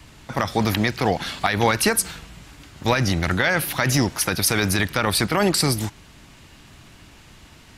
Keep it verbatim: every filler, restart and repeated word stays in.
прохода в метро. А его отец, Владимир Гаев, входил, кстати, в совет директоров Ситроникса с двух